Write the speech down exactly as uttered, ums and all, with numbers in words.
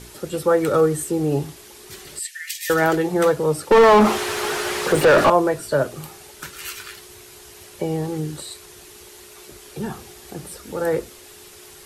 which is why you always see me screeching around in here like a little squirrel, because they're all mixed up. And yeah, that's what I